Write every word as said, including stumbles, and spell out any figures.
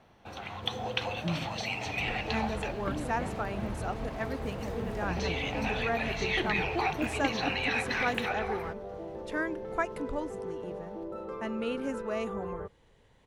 And as it were, satisfying himself that everything had been done, and the bread had been come suddenly to the supplies of everyone, turned quite composedly even, and made his way homeward.